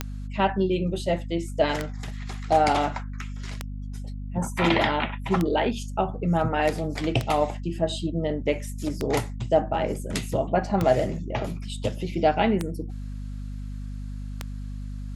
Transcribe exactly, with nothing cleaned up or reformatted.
Kartenlegen beschäftigst, dann äh, hast du ja vielleicht auch immer mal so einen Blick auf die verschiedenen Decks, die so dabei sind. So, was haben wir denn hier? Die stöpfe ich wieder rein, die sind so